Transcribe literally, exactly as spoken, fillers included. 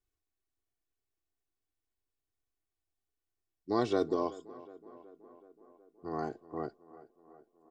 Moi, j'adore. Ouais, ouais.